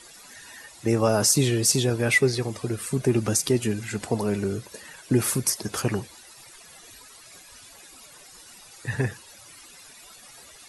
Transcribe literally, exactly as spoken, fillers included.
Mais voilà, si je, si j'avais à choisir entre le foot et le basket, je, je prendrais le, le foot de très loin.